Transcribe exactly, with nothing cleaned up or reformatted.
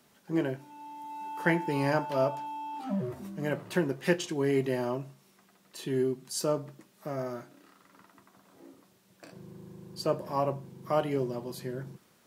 I'm going to crank the amp up. I'm going to turn the pitched way down to sub uh, sub audio, audio levels here.